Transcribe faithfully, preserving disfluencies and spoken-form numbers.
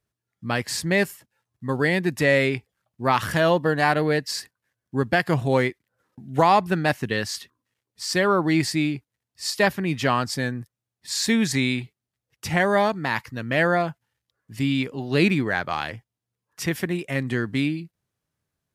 Mike Smith, Miranda Day, Rachel Bernadowitz, Rebecca Hoyt, Rob the Methodist, Sarah Reese, Stephanie Johnson, Susie, Tara McNamara, the Lady Rabbi, Tiffany Enderby,